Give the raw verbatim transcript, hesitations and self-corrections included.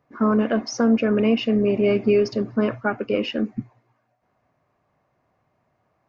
Component of some germination media used in plant propagation.